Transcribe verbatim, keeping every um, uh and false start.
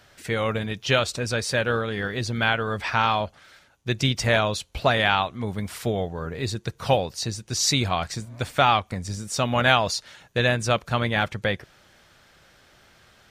field, and it just, as I said earlier, is a matter of how the details play out moving forward. Is it the Colts? Is it the Seahawks? Is it the Falcons? Is it someone else that ends up coming after Baker?